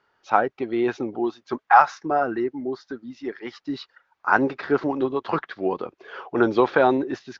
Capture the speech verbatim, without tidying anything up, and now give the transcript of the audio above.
Zeit gewesen, wo sie zum ersten Mal erleben musste, wie sie richtig angegriffen und unterdrückt wurde. Und insofern ist es